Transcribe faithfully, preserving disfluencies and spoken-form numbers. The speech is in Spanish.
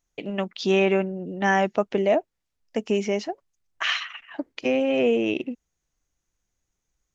No quiero nada de papeleo. ¿De qué dice eso? Ah, ok.